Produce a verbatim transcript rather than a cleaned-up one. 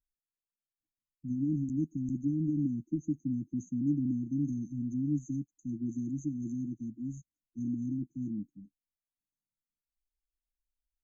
الان همه ترجم و معطوف کمک‌رسانی به مردم در انجام ضبط تا گزارش آذر تبریز در محل کار میکنه.